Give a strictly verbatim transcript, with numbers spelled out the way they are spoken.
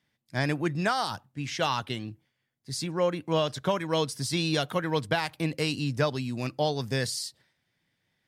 And it would not be shocking to see Rody, well, to Cody Rhodes, to see uh, Cody Rhodes back in A E W when all of this